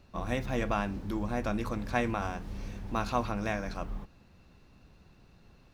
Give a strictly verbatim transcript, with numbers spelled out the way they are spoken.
อ๋อให้พยาบาลดูให้ตอนที่คนไข้มามาเข้าครั้งแรกเลยครับ